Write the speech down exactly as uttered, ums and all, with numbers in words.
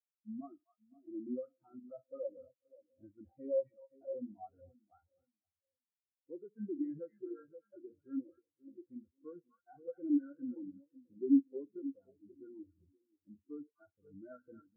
months in a New York Times bestseller and has been hailed as a modern classic. Fulkerson began her career as a journalist and became the first African-American woman to win Pulitzer Prize in journalism and the first African-American